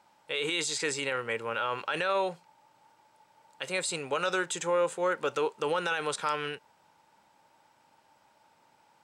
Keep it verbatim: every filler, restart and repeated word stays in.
It's just because he never made one. Um, I know, I think I've seen one other tutorial for it, but the, the one that I most common